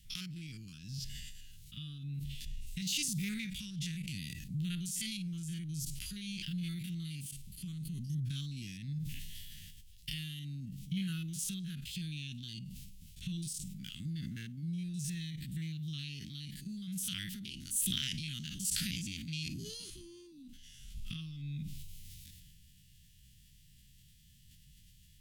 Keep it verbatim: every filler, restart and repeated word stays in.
ugly it was. Um, and she's very apologetic in it. What I was saying was that it was pre-American Life, quote-unquote, rebellion. And, you know, it was still that period, like, post-music, ray of light, like, ooh, I'm sorry for being a slut, you know, that was crazy of me, woohoo! Um...